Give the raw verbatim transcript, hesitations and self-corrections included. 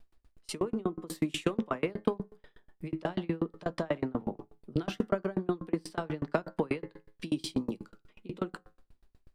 Сегодня он посвящен поэту Виталию Татаринову. В нашей программе он представлен как поэт-песенник. И только